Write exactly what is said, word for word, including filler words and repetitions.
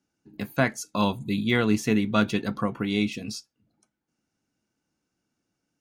Effects of the yearly city budget appropriations.